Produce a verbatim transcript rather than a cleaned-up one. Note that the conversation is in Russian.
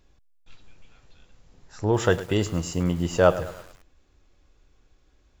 слушать песни семидесятых